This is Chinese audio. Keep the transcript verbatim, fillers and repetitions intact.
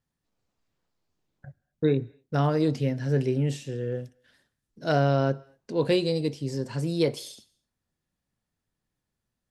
对，然后又甜，它是零食。呃，我可以给你一个提示，它是液体。